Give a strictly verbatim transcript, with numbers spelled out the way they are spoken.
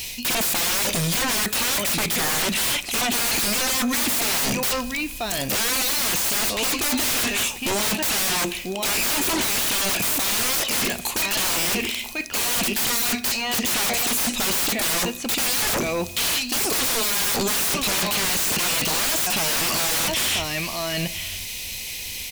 confirm your tax return and get your refund. Your refund. So people that want to want information, file it quickly, quickly, and check it's supposed to go to you. Like the podcast did last time on